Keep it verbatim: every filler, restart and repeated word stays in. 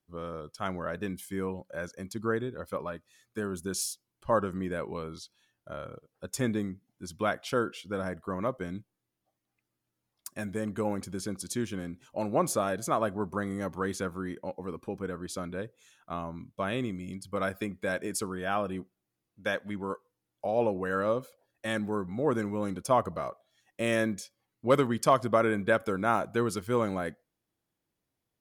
a time where I didn't feel as integrated. I felt like there was this part of me that was uh, attending this Black church that I had grown up in, and then going to this institution. And on one side, it's not like we're bringing up race every over the pulpit every Sunday um, by any means, but I think that it's a reality that we were all aware of and were more than willing to talk about. And whether we talked about it in depth or not, there was a feeling like